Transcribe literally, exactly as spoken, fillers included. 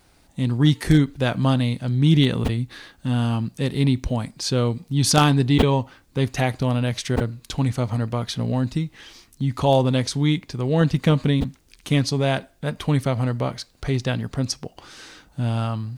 and recoup that money immediately um, at any point. So you sign the deal, they've tacked on an extra twenty-five hundred bucks in a warranty. You call the next week to the warranty company, cancel that, that twenty-five hundred bucks pays down your principal. Um,